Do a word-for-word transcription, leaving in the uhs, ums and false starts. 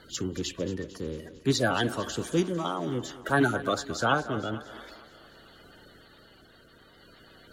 zugespendet, äh, bis er einfach zufrieden war und keiner hat was gesagt und dann